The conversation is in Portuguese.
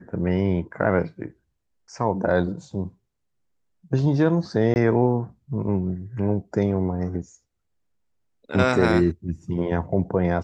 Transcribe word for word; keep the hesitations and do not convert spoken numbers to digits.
Também, cara, saudades, assim. Hoje em dia, eu não sei, eu não, não tenho mais Aham. interesse, assim, em acompanhar